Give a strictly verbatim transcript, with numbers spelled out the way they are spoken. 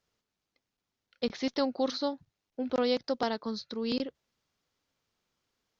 Existe un curso, un proyecto para construir